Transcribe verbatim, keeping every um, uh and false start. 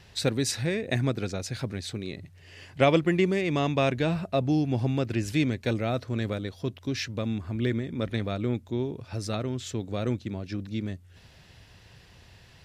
Service है। अहमद रजा से खबरें सुनिए। रावलपिंडी में इमाम बारगाह अबू मोहम्मद रिजवी में कल रात होने वाले खुदकुश बम हमले में मरने वालों को हजारों सोगवारों की मौजूदगी में